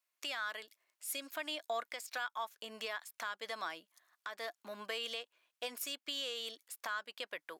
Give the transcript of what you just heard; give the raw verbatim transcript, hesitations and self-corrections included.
ആറിൽ symphony orchestra of India സ്ഥാപിതമായി. അത് മുംബൈയിലെ എൻ സി പി എയിൽ സ്ഥാപിക്കപ്പെട്ടു.